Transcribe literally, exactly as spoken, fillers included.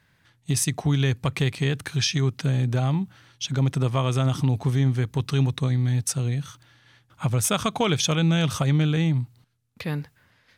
יש סיכוי לפקקת, קרישיות דם, שגם את הדבר הזה אנחנו עוקבים ופותרים אותו אם צריך. אבל סך הכל אפשר לנהל חיים מלאים. כן.